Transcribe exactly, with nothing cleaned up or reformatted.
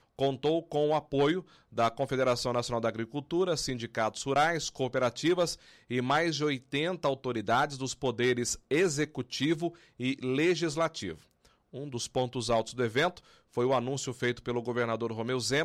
contou com o apoio da Confederação Nacional da Agricultura, sindicatos rurais, cooperativas e mais de oitenta autoridades dos poderes executivo e legislativo. Um dos pontos altos do evento foi o anúncio feito pelo governador Romeu Zema